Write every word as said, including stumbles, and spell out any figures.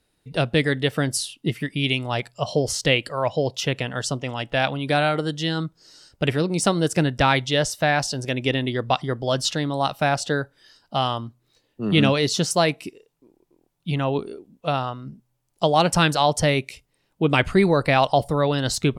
a bigger difference if you're eating like a whole steak or a whole chicken or something like that when you got out of the gym. But if you're looking at something that's going to digest fast and is going to get into your your bloodstream a lot faster, um, mm-hmm. you know, it's just like, you know, um, a lot of times I'll take with my pre-workout, I'll throw in a scoop